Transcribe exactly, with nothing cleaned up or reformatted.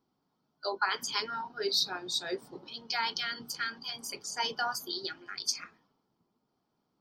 老闆請我去上水富興街間餐廳食西多士飲奶茶